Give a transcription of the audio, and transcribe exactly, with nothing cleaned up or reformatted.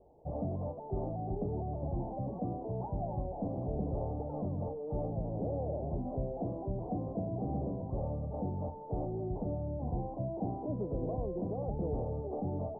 This is a long guitar solo.